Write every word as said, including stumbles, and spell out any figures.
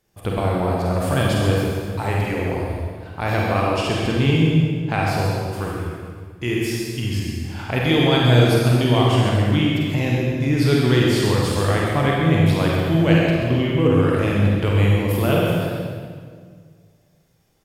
to buy wines out of France with Ideal Wine. I have bottles shipped to me, hassle-free. It's easy. Ideal Wine has a new auction every week and is a great source for iconic names like Ouet, Louis Roeder, and Domaine Leflaive.